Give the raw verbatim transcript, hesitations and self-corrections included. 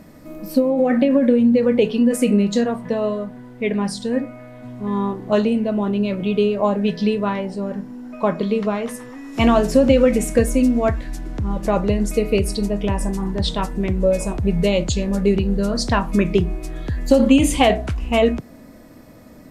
So what they were doing, they were taking the signature of the headmaster uh, early in the morning every day, or weekly wise or quarterly wise, and also they were discussing what uh, problems they faced in the class among the staff members uh, with the H M or during the staff meeting. So these help help